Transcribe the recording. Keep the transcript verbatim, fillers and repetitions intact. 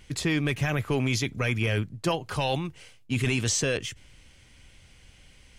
to mechanical music radio dot com. You can either search